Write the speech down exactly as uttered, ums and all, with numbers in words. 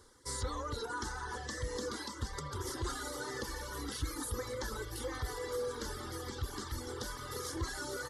So light, thrilling keeps me in the game. Thrilling.